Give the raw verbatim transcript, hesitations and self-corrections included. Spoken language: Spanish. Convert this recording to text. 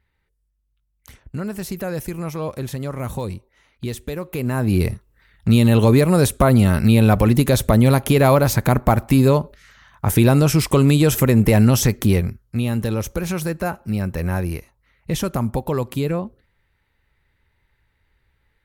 No necesita decírnoslo el señor Rajoy, y espero que nadie, ni en el gobierno de España, ni en la política española, quiera ahora sacar partido afilando sus colmillos frente a no sé quién, ni ante los presos de ETA, ni ante nadie. Eso tampoco lo quiero